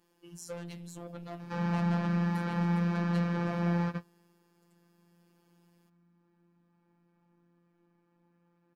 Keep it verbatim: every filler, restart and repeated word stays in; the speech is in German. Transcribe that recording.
soll dem sogenannten